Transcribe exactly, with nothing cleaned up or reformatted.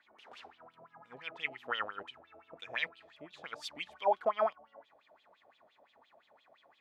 You're gonna take me forever. What the heck? We just have a speech bubble going on?